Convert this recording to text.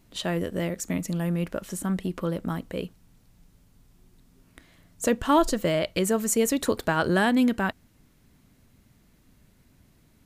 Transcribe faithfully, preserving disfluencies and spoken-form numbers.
show that they're experiencing low mood, but for some people it might be. So part of it is obviously, as we talked about, learning about